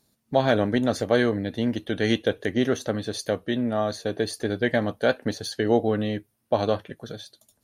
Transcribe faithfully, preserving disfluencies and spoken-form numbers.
Vahel on pinnase vajumine tingitud ehitajate kiirustamisest ja pinnasetestide tegemata jätmisest või koguni pahatahtlikkusest.